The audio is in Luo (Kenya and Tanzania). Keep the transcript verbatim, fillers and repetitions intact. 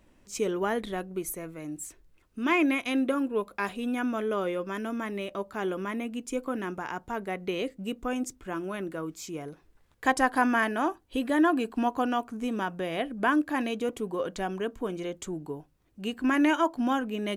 chiel World Rugby Sevens. Mae ne en dongruok ahinya moloyo mano mane okalo mane gitieko namba apar gadek gi points prang'wen gauchiel. Kata kamano, higano gik moko nok dhi maber bang' kane jotugo otamre puonjre tugo. Gik mane ok mor gi ne